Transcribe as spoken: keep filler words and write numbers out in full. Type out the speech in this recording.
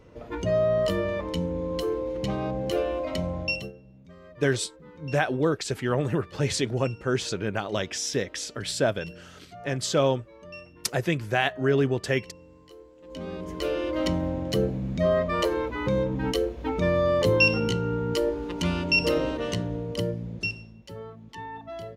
There's that works if you're only replacing one person and not like six or seven. And so I think that really will take